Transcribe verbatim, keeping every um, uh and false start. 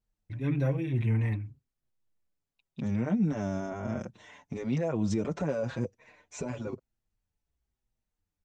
جامدة أوي اليونان. اليونان آه، جميلة وزيارتها خ- سهلة.